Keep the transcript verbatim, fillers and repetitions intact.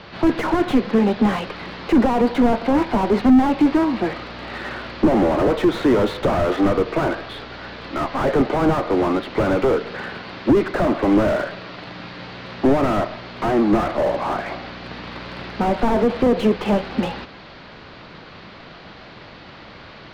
We're tortured for it at night, to guide us to our forefathers when life is over. No, Morna, what you see are stars and other planets. Now, I can point out the one that's planet Earth. We've come from there. Morna, I'm not all high. My father said you'd take me.